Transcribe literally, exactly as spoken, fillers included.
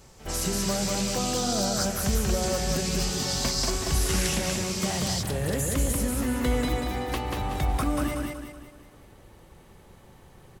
Сен маған бақыт сыйладың, және тәтті сезіммен